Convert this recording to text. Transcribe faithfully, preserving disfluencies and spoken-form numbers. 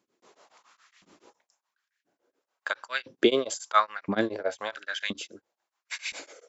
какой пенис стал нормальный размер для женщины